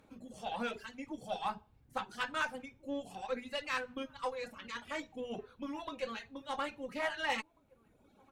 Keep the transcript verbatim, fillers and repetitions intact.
กูขอเถอะครั้งนี้กูขอสำคัญมากครั้งนี้กูขอไปพรีเซนต์งานมึงเอาเอกสารงานให้กูมึงรู้ว่ามึงเก่งอะไรมึงเอามาให้กูแค่นั้นแหละ